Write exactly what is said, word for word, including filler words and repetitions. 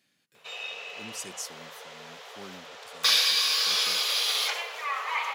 Umsetzung von Kohlenhydraten,